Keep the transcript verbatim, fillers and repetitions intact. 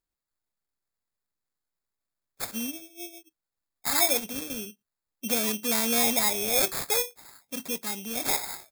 Ah, del Didi. Yo en plan lo de la leche, porque también